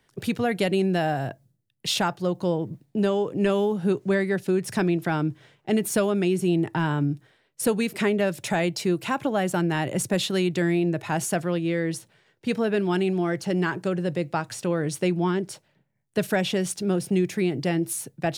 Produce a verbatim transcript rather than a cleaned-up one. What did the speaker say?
People are getting the shop local, know know who, where your food's coming from, and it's so amazing. Um, so we've kind of tried to capitalize on that, especially during the past several years. People have been wanting more to not go to the big box stores. They want the freshest, most nutrient-dense veg-